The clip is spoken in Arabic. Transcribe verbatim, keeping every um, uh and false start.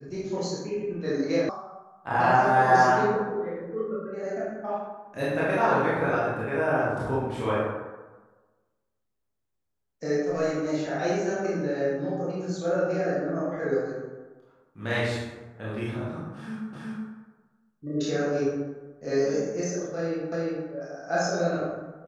تديك فرصتين للاجابه. هتاخد فرصتين آه الفرصه الثانيه دي كانت صح. انت كده على فكرة، لا انت كده بتخم شوية. آه، طيب ماشي، عايز الغي ال- النقطه دي في السؤال، الغيها لان انا روحي رياضيه. ماشي، الغيها. ماشي الغيها. آه، اسال طيب طيب. اسال انا بقى.